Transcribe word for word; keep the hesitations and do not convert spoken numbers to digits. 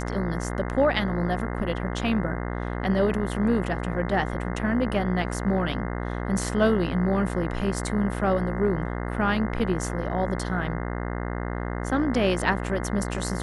illness, the poor animal never quitted her chamber, and though it was removed after her death, it returned again next morning, and slowly and mournfully paced to and fro in the room, crying piteously all the time. Some days after its mistress's